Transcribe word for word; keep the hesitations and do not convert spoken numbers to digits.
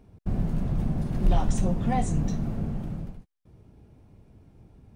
Vauxhall Crescent.